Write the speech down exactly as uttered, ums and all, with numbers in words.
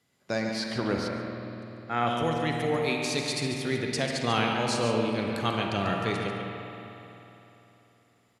Thanks, Carissa. Uh, four three four, eight six two three, the text line. Also, you can comment on our Facebook